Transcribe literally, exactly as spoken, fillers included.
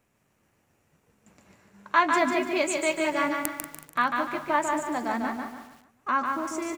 अब जब भी फेस पैक लगाना, आंखों के पास मत लगाना, आंखों से